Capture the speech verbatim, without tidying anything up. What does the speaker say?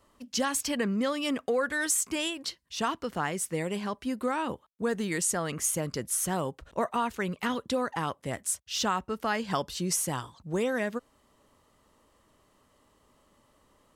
Just hit a million orders stage? Shopify's there to help you grow. Whether you're selling scented soap or offering outdoor outfits, Shopify helps you sell wherever.